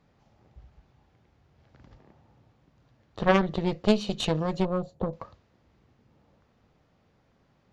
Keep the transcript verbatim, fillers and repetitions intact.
тролль две тысячи владивосток.